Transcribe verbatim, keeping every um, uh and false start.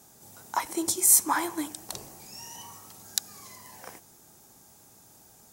I think he's smiling.